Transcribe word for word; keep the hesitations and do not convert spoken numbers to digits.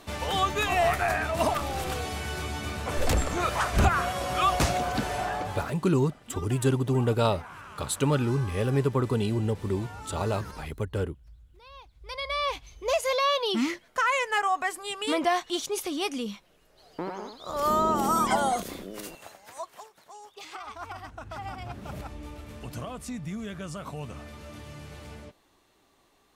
బ్యాంకులో చోరీ జరుగుతూ ఉండగా కస్టమర్లు నేల మీద పడుకొని ఉన్నప్పుడు చాలా భయపడ్డారు.